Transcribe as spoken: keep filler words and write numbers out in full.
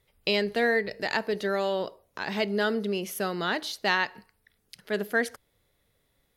And third, the epidural had numbed me so much that for the first